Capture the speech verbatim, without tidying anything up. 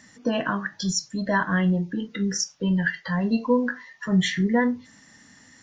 Auch dies wieder eine Bildungsbenachteiligung von Schülern.